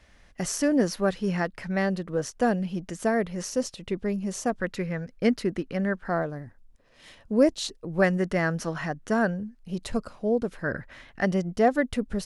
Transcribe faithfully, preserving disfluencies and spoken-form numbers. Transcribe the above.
As soon as what he had commanded was done, he desired his sister to bring his supper to him into the inner parlour. Which, when the damsel had done, he took hold of her, and endeavoured to